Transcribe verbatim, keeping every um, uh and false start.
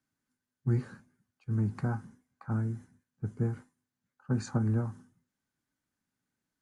Wych, Jamaica, cau, pupur, croeshoelio.